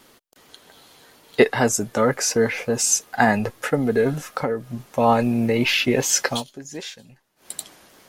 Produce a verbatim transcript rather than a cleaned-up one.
It has a dark surface and primitive carbonaceous composition.